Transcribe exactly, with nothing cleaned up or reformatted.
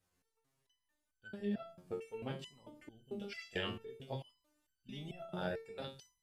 Daher wird von manchen Autoren das Sternbild auch Lineal genannt.